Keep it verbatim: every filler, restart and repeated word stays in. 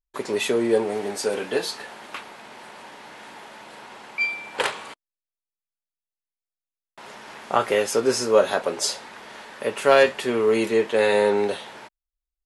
Quickly show you I'm going to insert a disc. Okay, so this is what happens. I tried to read it and